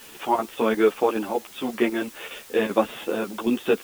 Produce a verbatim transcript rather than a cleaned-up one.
Fahrzeuge vor den Hauptzugängen, äh, was äh, grundsätzlich